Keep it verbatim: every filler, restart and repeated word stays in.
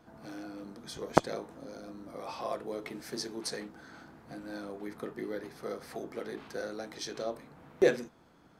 um, because Rochdale um, are a hard-working, physical team, and uh, we've got to be ready for a full-blooded uh, Lancashire derby. Yeah.